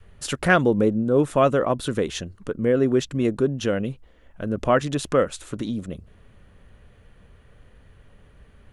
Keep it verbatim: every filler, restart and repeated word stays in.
Mister Campbell made no farther observation, but merely wished me a good journey, and the party dispersed for the evening.